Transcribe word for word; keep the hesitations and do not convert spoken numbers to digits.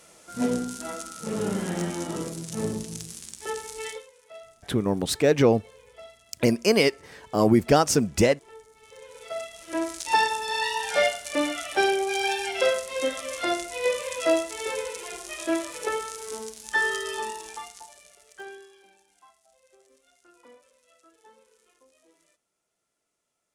To a normal schedule, and in it, uh, we've got some dead.